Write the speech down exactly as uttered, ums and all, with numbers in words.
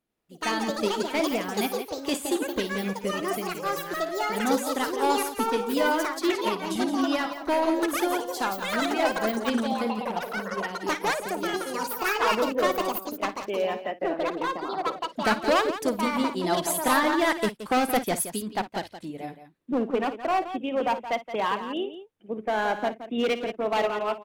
di tante italiane che si impegnano per ottenerla. La nostra ospite di oggi è Giulia Ponzo. Ciao Giulia, benvenuta al microfono di Radio Castiglione. Grazie a te per avermi chiamato. Da quanto vivi in Australia e cosa ti ha spinta a partire? Dunque, in Australia ci vivo da sette anni, ho voluto partire per provare una nuova